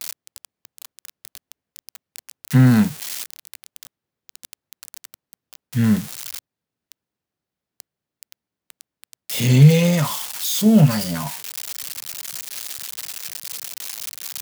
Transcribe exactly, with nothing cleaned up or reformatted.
うん。うん。へえ、あ、そうなんや。